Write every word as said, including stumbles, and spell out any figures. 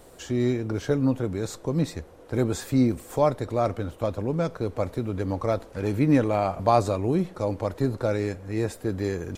Și greșeli nu trebuie să comise. Trebuie să fie foarte clar pentru toată lumea că Partidul Democrat revine la baza lui ca un partid care este de